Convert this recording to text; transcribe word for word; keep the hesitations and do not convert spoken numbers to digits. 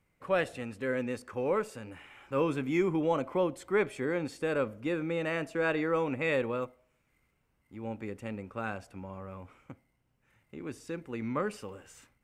questions during this course, and those of you who want to quote scripture instead of giving me an answer out of your own head, well, you won't be attending class tomorrow. He was simply merciless.